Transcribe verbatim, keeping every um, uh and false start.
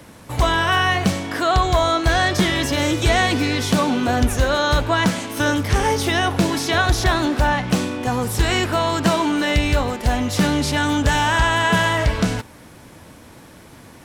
可我们之间言语充满责怪，分开却互相伤害，到最后都没有坦诚相待。